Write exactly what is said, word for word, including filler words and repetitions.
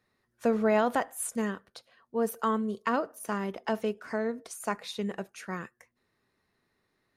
The rail that snapped was on the outside of a curved section of track.